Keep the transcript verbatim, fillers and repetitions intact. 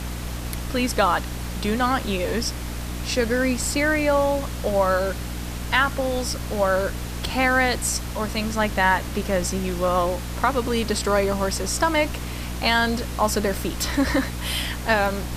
please God, do not use sugary cereal or apples or carrots or things like that, because you will probably destroy your horse's stomach and also their feet. um,